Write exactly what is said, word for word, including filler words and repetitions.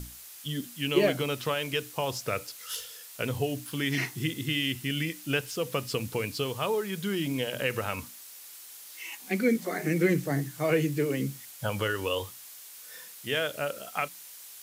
you you know, yeah. we're going to try and get past that. And hopefully he, he, he, he le- lets up at some point. So how are you doing, uh, Abraham? I'm doing fine. I'm doing fine. How are you doing? I'm very well. Yeah, uh, I,